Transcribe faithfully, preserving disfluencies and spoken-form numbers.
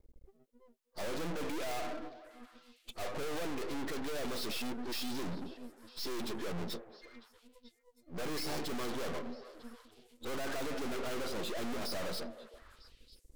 a wajen ɗabi'a akwai wanda in ka gaya masa shi fushi zai sai ya tafi abinsa ba zai sake ma zuwa ba sau da kaga kenan an rasa shi an yi asararsa